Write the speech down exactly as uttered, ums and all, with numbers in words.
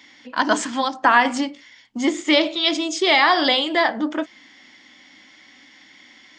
a nossa vontade de ser quem a gente é, além da, do